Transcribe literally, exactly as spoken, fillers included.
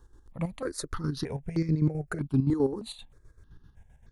but I don't suppose it'll be any more good than yours.